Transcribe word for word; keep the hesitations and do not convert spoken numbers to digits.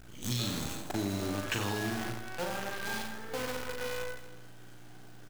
益孤舟。